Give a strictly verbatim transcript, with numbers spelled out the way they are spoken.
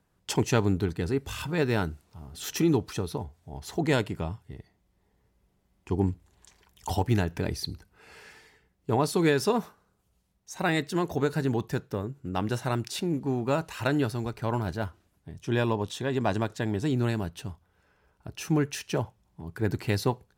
청취자분들께서 이 팝에 대한 수준이 높으셔서 소개하기가 조금 겁이 날 때가 있습니다. 영화 속에서 사랑했지만 고백하지 못했던 남자 사람 친구가 다른 여성과 결혼하자 줄리아 로버츠가 이제 마지막 장면에서 이 노래에 맞춰 춤을 추죠. 그래도 계속